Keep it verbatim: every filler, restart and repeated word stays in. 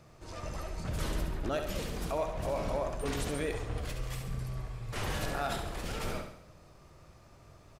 Nein. Aua, aua, aua. Und es tut mir weh. Ah.